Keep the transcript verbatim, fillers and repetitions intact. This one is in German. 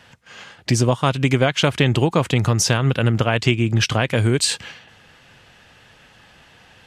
Diese Woche hatte die Gewerkschaft den Druck auf den Konzern mit einem dreitägigen Streik erhöht.